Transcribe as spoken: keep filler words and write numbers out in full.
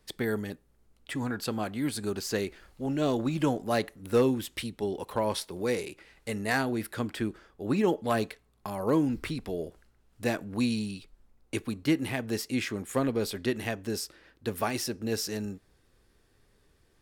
experiment two hundred some odd years ago to say, well, no, we don't like those people across the way. And now we've come to, well, we don't like our own people that we, if we didn't have this issue in front of us or didn't have this divisiveness in